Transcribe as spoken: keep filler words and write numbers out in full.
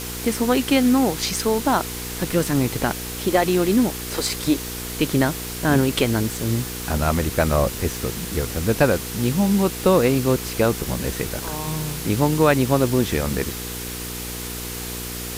でその意見の思想が先ほどさんが言ってた左寄りの組織的なあの意見なんですよね。あのアメリカのテストでただ日本語と英語違うと思うんですよ。日本語は日本の文章を読んでる